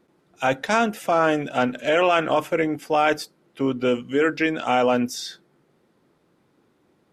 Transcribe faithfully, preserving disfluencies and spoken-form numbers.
I can't find an airline offering flights to the Virgin Islands.